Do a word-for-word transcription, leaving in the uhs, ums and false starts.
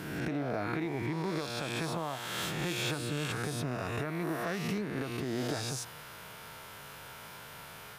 드립니다. 그리고 빈부격차 최소화해 주셨으면 좋겠습니다. 대한민국 파이팅! 이렇게 얘기하셨습니다.